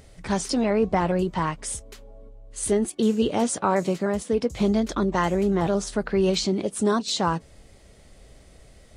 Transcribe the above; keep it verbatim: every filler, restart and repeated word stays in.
Customary battery packs. Since E Vs are vigorously dependent on battery metals for creation, it's not shock